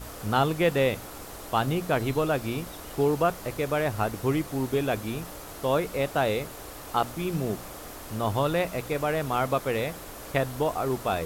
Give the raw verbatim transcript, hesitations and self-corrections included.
নালগে দে পানী কাঢ়িব লাগি কৰবাত একেবাৰে হাত-ভৰি পুৰবে লাগি তই এটায়ে আপি মোক নহলে একেবাৰে মাৰ বাপেৰে খেদব আৰু পাই